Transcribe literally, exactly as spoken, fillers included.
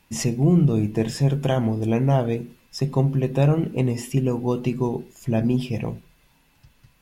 El segundo y tercer tramo de la nave se completaron en estilo gótico flamígero.